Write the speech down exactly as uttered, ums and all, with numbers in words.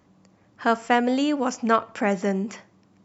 her family was not present